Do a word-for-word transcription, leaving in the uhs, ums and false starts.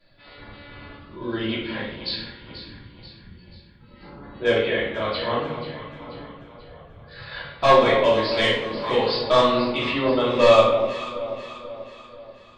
Repaint. There we go, now it's run. Oh wait, obviously, of course. Um, if you remember